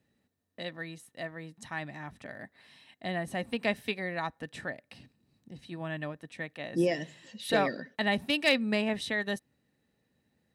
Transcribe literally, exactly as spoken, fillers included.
every every time after. And I, I think I figured out the trick, if you want to know what the trick is. Yes, share. So, and I think I may have shared this